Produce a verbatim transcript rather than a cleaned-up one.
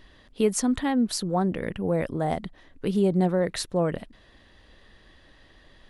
He had sometimes wondered where it led, but he had never explored it.